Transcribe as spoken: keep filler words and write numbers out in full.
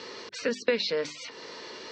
Suspicious.